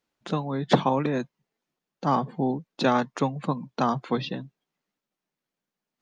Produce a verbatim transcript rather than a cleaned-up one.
赠为朝列大夫加中奉大夫衔。